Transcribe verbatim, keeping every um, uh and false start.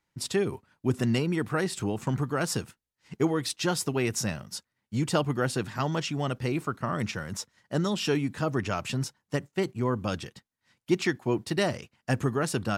too, with the Name Your Price tool from Progressive. It works just the way it sounds. You tell Progressive how much you want to pay for car insurance, and they'll show you coverage options that fit your budget. Get your quote today at progressive dot